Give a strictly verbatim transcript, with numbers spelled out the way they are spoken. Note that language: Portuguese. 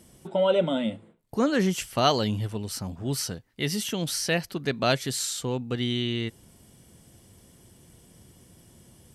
com a Alemanha. Quando a gente fala em Revolução Russa, existe um certo debate sobre